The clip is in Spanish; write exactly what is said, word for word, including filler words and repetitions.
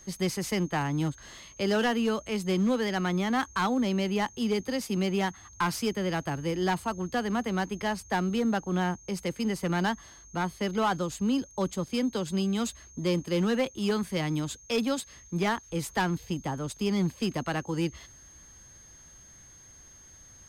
de sesenta años. El horario es de nueve de la mañana a una y media y de tres y media a siete de la tarde. La Facultad de Matemáticas también vacuna este fin de semana. Va a hacerlo a dos mil ochocientos niños de entre nueve y once años. Ellos ya están citados, tienen cita para acudir.